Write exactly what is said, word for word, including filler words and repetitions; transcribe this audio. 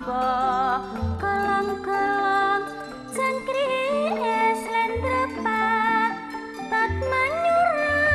Kelong-kelong cengkri es lendrepa tat manyura